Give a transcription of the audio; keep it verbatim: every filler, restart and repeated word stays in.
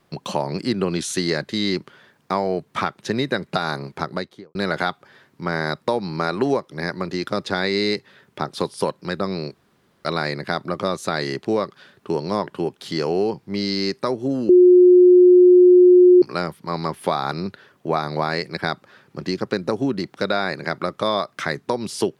ของอินโดนีเซียที่เอาผักชนิดต่างๆผักใบเขียวเนี่ยแหละครับมาต้มมาลวกนะฮะบางทีก็ใช้ผักสดๆไม่ต้องอะไรนะครับแล้วก็ใส่พวกถั่วงอกถั่วเขียวมีเต้าหู้แล้วเอามาฝานวางไว้นะครับบางทีก็เป็นเต้าหู้ดิบก็ได้นะครับแล้วก็ไข่ต้มสุก